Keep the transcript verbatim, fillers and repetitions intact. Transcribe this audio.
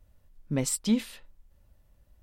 Mastiff.